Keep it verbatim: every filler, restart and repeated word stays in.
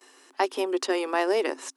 I came to tell you my latest.